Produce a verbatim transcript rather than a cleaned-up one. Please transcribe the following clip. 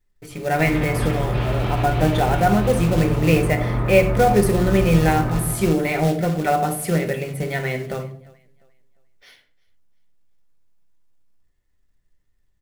Sicuramente sono uh, avvantaggiata, ma così come l'inglese. E proprio secondo me nella passione, ho proprio la passione per l'insegnamento.